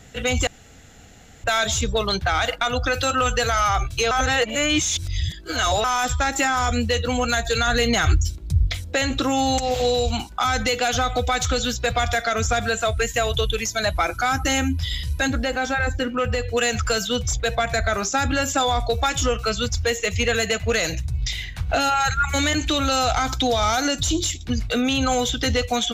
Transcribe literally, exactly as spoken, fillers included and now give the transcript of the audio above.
și voluntari, a lucrătorilor de la Evaldeș, la stația de drumuri naționale Neamț, pentru a degaja copaci căzuți pe partea carosabilă sau peste autoturismele parcate, pentru degajarea stâlpilor de curent căzuți pe partea carosabilă sau a copacilor căzuți peste firele de curent. La momentul actual, cinci mii nouă sute de consumatori